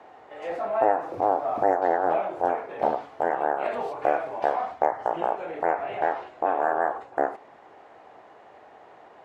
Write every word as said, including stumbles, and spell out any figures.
Essa mais é